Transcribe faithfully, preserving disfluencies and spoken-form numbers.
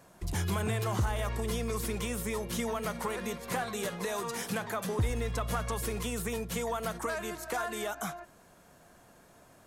Maneno haya kunyimi usingizi ukiwa na credit card ya Deuj, na kaburini tapata usingizi nikiwa na credit card ya uh.